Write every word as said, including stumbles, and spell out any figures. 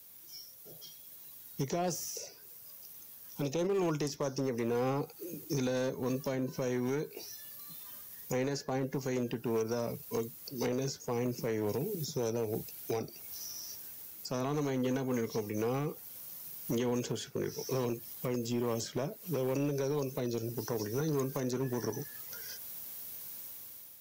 Because அந்த terminal voltage பார்த்தீங்க அப்படின்னா இதில் one point five minus point two five into two வருதா, மைனஸ் பாயிண்ட் ஃபைவ் வரும். ஸோ அதான் ஒன். ஸோ அதனால் நம்ம இங்கே என்ன பண்ணியிருக்கோம் அப்படின்னா இங்கே ஒன் சப்ஸ்டிட் பண்ணியிருக்கோம். அதான் ஒன் பாயிண்ட் ஜீரோ ஹவர்ஸில் இந்த ஒன்றுங்கிறது ஒன் பாயிண்ட் ஜீரோன்னு போட்டோம் அப்படின்னா இங்கே ஒன் பாயிண்ட் ஜீரோன்னு போட்டிருக்கோம்.